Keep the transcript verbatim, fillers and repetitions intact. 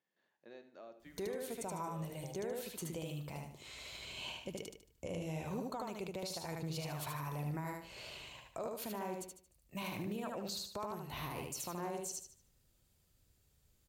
Durven te handelen, durven te denken. Het, uh, hoe kan ik het beste uit mezelf halen? Maar ook vanuit nou, meer ontspannenheid. Vanuit